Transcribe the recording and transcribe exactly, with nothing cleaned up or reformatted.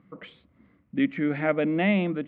Did you have a name that